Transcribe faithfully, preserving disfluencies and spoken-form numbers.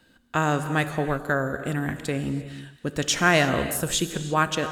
of my coworker interacting with the child so she could watch it